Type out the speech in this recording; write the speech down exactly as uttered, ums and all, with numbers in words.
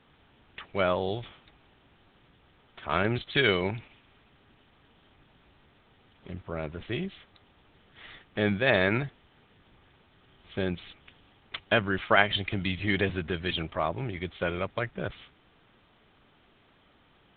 twelve times two in parentheses. And then, since every fraction can be viewed as a division problem, you could set it up like this.